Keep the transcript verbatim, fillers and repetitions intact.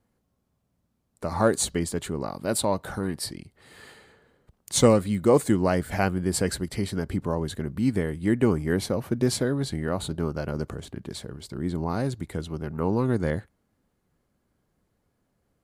The heart space that you allow, that's all currency. So if you go through life having this expectation that people are always going to be there, you're doing yourself a disservice, and you're also doing that other person a disservice. The reason why is because when they're no longer there,